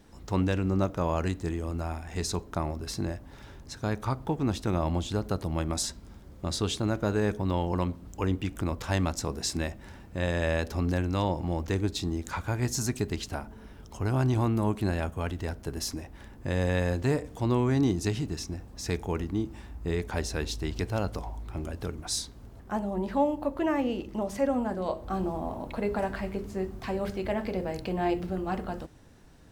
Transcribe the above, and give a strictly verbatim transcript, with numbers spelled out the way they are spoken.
トンネルの中を歩いているような閉塞感をですね、世界各国の人がお持ちだったと思います。まあ、そうした中でこのオリンピックの松明をですね、えー、トンネルのもう出口に掲げ続けてきた、これは日本の大きな役割であってですね、えー、でこの上にぜひですね成功裏に、えー、開催していけたらと考えております。あの日本国内の世論などあのこれから解決対応していかなければいけない部分もあるかと。